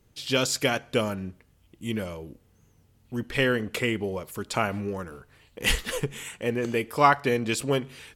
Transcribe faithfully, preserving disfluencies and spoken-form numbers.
just got done, you know, repairing cable for Time Warner. And then they clocked in, just went,